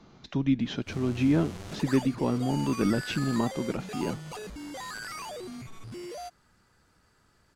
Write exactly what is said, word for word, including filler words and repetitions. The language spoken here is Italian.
Studi di sociologia, si dedicò al mondo della cinematografia.